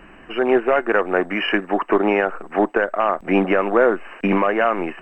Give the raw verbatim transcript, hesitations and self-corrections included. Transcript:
że nie zagra w najbliższych dwóch turniejach W T A w Indian Wells i Miami.